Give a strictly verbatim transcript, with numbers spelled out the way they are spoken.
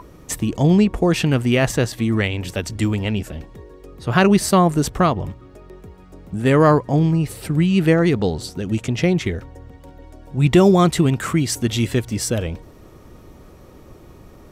It's the only portion of the S S V range that's doing anything. So how do we solve this problem? There are only three variables that we can change here. We don't want to increase the G fifty setting.